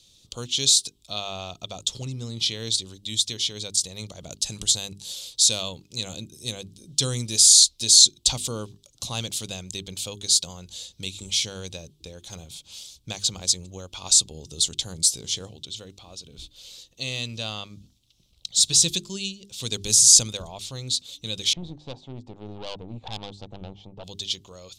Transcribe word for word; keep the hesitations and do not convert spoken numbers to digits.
purchased uh, about twenty million shares. They reduced their shares outstanding by about ten percent. So, you know, you know, during this this tougher climate for them, they've been focused on making sure that they're kind of maximizing where possible those returns to their shareholders. Very positive. And um, specifically for their business, some of their offerings, you know, their shoes accessories did really well. Their e-commerce, like I mentioned, double-digit growth.